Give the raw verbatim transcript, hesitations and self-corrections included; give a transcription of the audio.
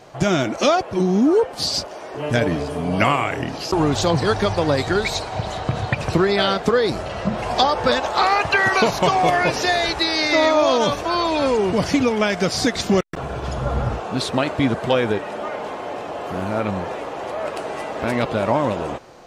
Done. Up. Oops. That is nice. Russo. Here come the Lakers. Three on three. Up and under to score is A D. Oh. What a move. Well, he looked like a six foot. This might be the play that had him bang up that arm a little.